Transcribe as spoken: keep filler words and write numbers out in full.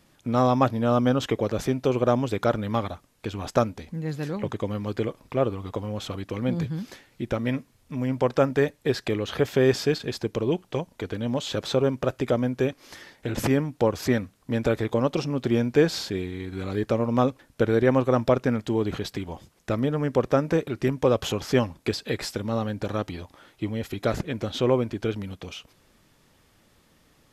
nada más ni nada menos que cuatrocientos gramos de carne magra, que es bastante. Desde luego. Lo que comemos de lo, claro, de lo que comemos habitualmente. Uh-huh. Y también muy importante es que los G F S, este producto que tenemos, se absorben prácticamente el cien por cien, mientras que con otros nutrientes eh, de la dieta normal perderíamos gran parte en el tubo digestivo. También es muy importante el tiempo de absorción, que es extremadamente rápido y muy eficaz, en tan solo veintitrés minutos.